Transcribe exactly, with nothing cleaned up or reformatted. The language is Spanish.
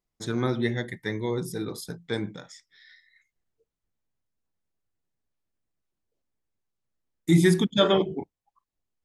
canción más vieja que tengo es de los setentas. Y sí he escuchado,